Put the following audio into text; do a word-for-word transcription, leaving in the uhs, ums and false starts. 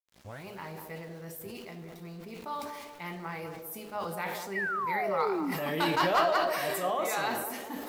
Morning, I fit into the seat in between people, and my seatbelt was actually very long. There you go. That's awesome. Yes.